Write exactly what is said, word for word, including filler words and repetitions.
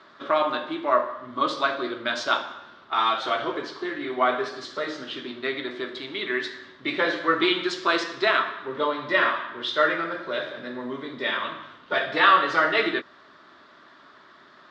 The problem that people are most likely to mess up. Uh, so I hope it's clear to you why this displacement should be negative fifteen meters, because we're being displaced down. We're going down. We're starting on the cliff and then we're moving down, but down is our negative.